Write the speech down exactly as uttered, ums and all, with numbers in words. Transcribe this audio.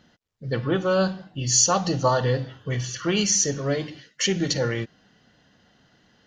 The river is subdivided with three separate tributaries.